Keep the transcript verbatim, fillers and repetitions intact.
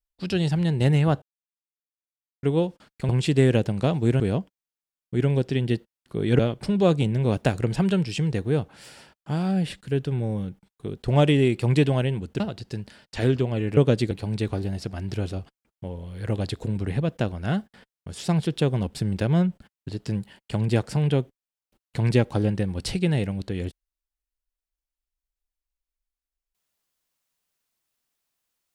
꾸준히 삼 년 내내 해왔. 그리고 경시대회라든가 뭐 이런 거요. 뭐 이런 것들이 이제 그 여러 풍부하게 있는 것 같다. 그럼 삼 점 주시면 되고요. 아, 그래도 뭐 그 동아리 경제 동아리는 못 들어. 어쨌든 자율 동아리 여러 가지가 경제 관련해서 만들어서 뭐 여러 가지 공부를 해봤다거나 뭐 수상 실적은 없습니다만 어쨌든 경제학 성적 경제학 관련된 뭐 책이나 이런 것도 열.